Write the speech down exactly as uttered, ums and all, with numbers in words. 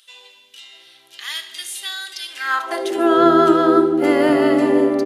At the sounding of the trumpet,